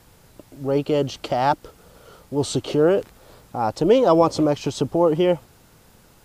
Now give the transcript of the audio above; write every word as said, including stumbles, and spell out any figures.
rake edge cap will secure it. Uh, to me, I want some extra support here.